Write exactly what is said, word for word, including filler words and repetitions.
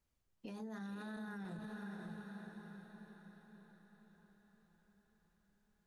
原来。